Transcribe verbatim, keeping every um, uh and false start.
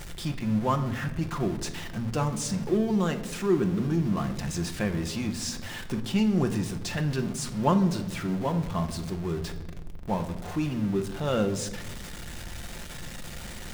keeping one happy court and dancing all night through in the moonlight as is Fairy's use. The king with his attendants wandered through one part of the wood, while the queen with hers